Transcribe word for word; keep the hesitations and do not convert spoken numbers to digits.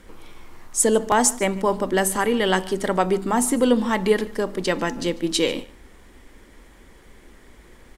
Selepas tempoh empat belas hari, lelaki terbabit masih belum hadir ke pejabat J P J.